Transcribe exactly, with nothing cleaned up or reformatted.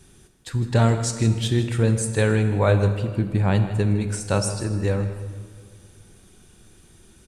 Two dark-skinned children staring while the people behind them mix dust in there.